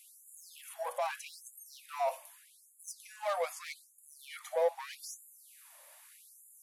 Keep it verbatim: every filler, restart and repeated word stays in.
four or five. So, Q R was like, you know, twelve months.